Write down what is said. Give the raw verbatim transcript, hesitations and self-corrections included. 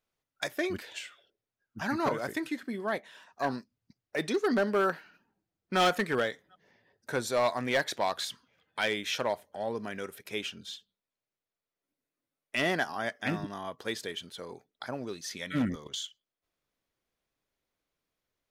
I think which, which I don't know. Perfect. I think you could be right. Um, I do remember. No, I think you're right. Because uh, on the Xbox, I shut off all of my notifications, and I and on uh, PlayStation, so I don't really see any mm. of those.